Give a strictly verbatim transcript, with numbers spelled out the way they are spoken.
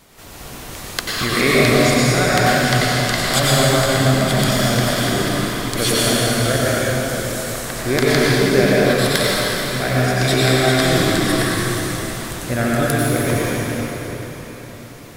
In our